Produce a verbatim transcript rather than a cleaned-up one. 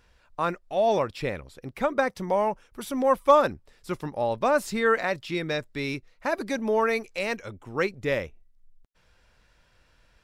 on all our channels. And come back tomorrow for some more fun. So from all of us here at G M F B, have a good morning and a great day.